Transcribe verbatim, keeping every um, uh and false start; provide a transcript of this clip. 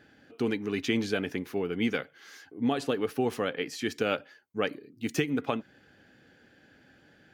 don't think really changes anything for them either. Much like with Forfar, it's just a, right, you've taken the punt,